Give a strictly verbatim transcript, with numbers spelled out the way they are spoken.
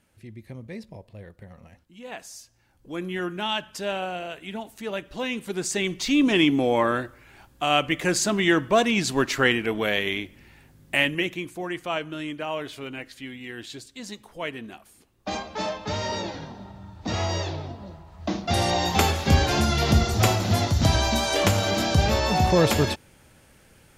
If you become a baseball player, apparently. Yes. When you're not, uh, you don't feel like playing for the same team anymore uh, because some of your buddies were traded away, and making forty-five million dollars for the next few years just isn't quite enough. Of course, we're t-